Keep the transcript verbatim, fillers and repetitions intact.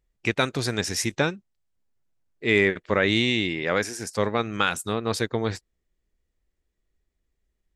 ¿Qué tanto se necesitan? Eh, por ahí a veces estorban más, ¿no? No sé cómo es.